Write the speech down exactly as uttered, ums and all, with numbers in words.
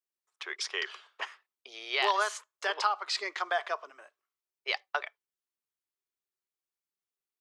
to escape. Yes. Well, that, that topic's going to come back up in a minute. Yeah, okay.